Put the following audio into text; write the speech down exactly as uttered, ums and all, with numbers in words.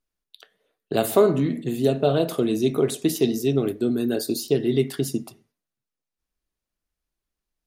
La fin du vit apparaître les écoles spécialisées dans les domaines associés à l'électricité.